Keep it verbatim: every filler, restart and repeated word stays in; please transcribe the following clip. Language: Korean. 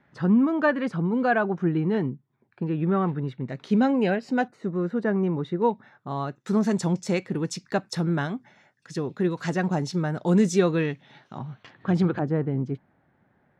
전문가들의 전문가라고 불리는 굉장히 유명한 분이십니다. 김학렬 스마트튜브 소장님 모시고 어, 부동산 정책 그리고 집값 전망 그죠? 그리고 가장 관심 많은 어느 지역을 어, 관심을 가져야 되는지